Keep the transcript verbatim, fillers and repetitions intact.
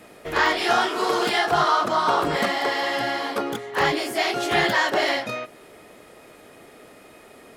علی الگوی بابامه، علی ذکر لبه.